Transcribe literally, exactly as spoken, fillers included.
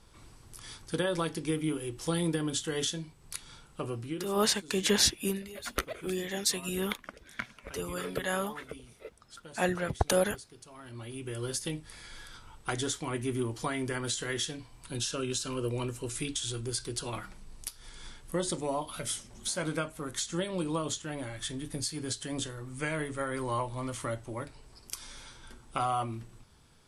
Today I'd like to give you a playing demonstration of a beautiful... Todos aquellos indios que hubieran seguido de buen grado al Raptor. In my eBay listing, I just want to give you a playing demonstration and show you some of the wonderful features of this guitar. First of all, I've set it up for extremely low string action. You can see the strings are very, very low on the fretboard. Um,